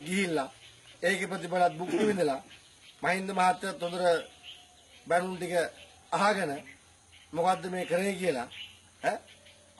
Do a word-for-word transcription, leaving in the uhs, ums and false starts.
ගිහිල්ලා ඒකේ ප්‍රතිඵලත් භුක්ති විඳලා මහින්ද මහත්තයා තොඳර බැනුම් ටික අහගෙන මොකද්ද මේ කරේ කියලා ඈ